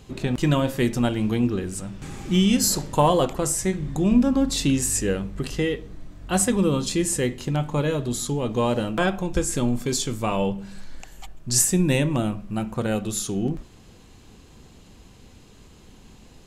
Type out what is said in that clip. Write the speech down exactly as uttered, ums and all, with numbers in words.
que não é feito na língua inglesa. E isso cola com a segunda notícia, porque a segunda notícia é que na Coreia do Sul agora vai acontecer um festival de cinema na Coreia do Sul.